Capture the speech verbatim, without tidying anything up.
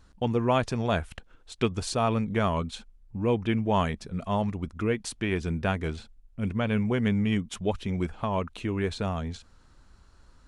On the right and left stood the silent guards, robed in white and armed with great spears and daggers, and men and women mutes watching with hard, curious eyes.